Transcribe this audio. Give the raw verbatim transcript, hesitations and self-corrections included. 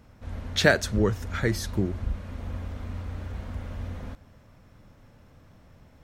Chatsworth High School.